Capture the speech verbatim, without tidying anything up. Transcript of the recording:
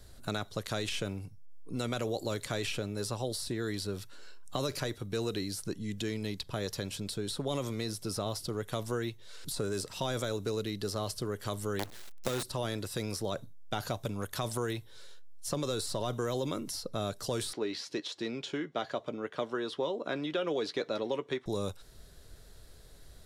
an application, no matter what location, there's a whole series of other capabilities that you do need to pay attention to. So one of them is disaster recovery. So there's high availability, disaster recovery. Those tie into things like backup and recovery. Some of those cyber elements are closely stitched into backup and recovery as well. And you don't always get that. A lot of people are